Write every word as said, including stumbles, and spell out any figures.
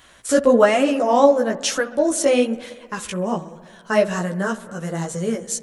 slip away all in a tremble, saying, "After all, I have had enough of it as it is.